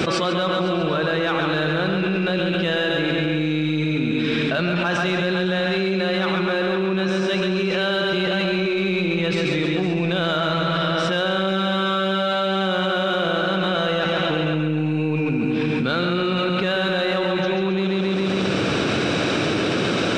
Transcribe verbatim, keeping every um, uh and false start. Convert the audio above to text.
صدقوا وليعلمن الكاذبين أم حسب الذين يعملون السيئات أن يسبقونا ساء ما يحكمون من كان